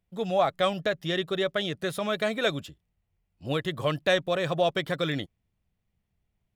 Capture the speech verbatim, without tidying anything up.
ଙ୍କୁ ମୋ ଆକାଉଣ୍ଟଟା ତିଆରି କରିବା ପାଇଁ ଏତେ ସମୟ କାହିଁକି ଲାଗୁଚି? ମୁଁ ଏଠି ଘଣ୍ଟାଏ ପରେ ହବ ଅପେକ୍ଷା କଲିଣି!